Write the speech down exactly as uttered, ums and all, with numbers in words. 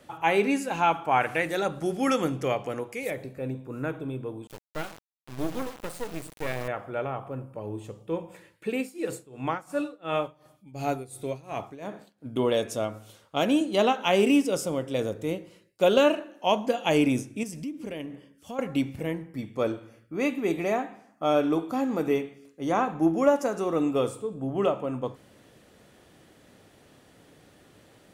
Iris हा part आहे ज्याला बुबुळ म्हणतो आपण. ओके, या ठिकाणी पुन्हा तुम्ही बघू शकता बुबुळ कसं दिसते आहे आपल्याला आपण पाहू शकतो. फ्लेशी असतो, मासल भाग असतो हा आपल्या डोळ्याचा आणि याला आयरिस असं म्हटलं जाते. Colour of the iris is different for different people. वेगवेगळ्या लोकांमध्ये या बुबुळाचा जो रंग असतो, बुबुळ आपण बघतो